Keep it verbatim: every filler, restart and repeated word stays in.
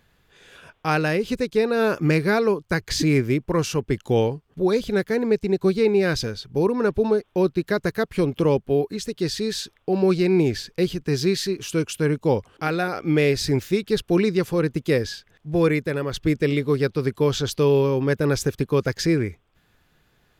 Αλλά έχετε και ένα μεγάλο ταξίδι προσωπικό που έχει να κάνει με την οικογένειά σας. Μπορούμε να πούμε ότι κατά κάποιον τρόπο είστε κι εσείς ομογενείς. Έχετε ζήσει στο εξωτερικό, αλλά με συνθήκες πολύ διαφορετικές. Μπορείτε να μας πείτε λίγο για το δικό σας το μεταναστευτικό ταξίδι?